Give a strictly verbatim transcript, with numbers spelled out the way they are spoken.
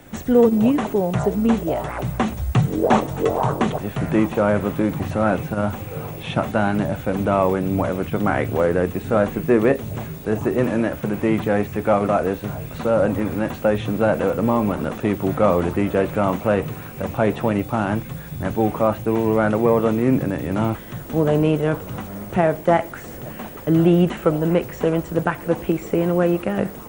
Explore new forms of media. If the D J ever do decide to shut down the F M dial in whatever dramatic way they decide to do it, there's the internet for the D Js to go. Like there's certain internet stations out there at the moment that people go, the D Js go and play, they pay twenty pounds and they're broadcasted all around the world on the internet, you know. All they need are a pair of decks, a lead from the mixer into the back of a P C and away you go.